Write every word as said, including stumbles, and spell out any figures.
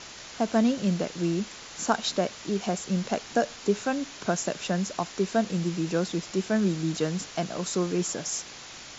happening in that way, such that it has impacted different perceptions of different individuals with different religions and also races.